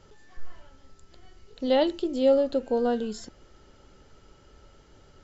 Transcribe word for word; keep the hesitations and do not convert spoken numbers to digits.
ляльке делают укол алиса